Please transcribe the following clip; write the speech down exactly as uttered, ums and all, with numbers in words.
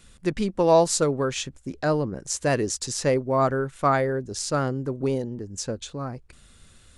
The people also worshipped the elements, that is to say, water, fire, the sun, the wind, and such like.